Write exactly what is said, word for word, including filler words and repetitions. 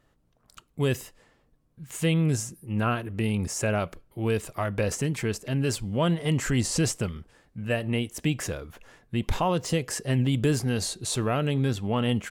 with things not being set up with our best interest and this one entry system that Nate speaks of, the politics and the business surrounding this one entry.